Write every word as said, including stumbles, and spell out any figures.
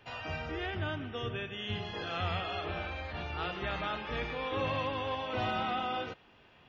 llenando de dicha a diamante corazón.